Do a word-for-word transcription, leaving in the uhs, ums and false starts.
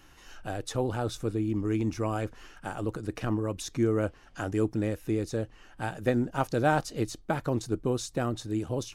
uh, Toll House for the Marine Drive, uh, a look at the Camera Obscura and the Open Air Theatre. Uh, then after that, it's back onto the bus down to the Horse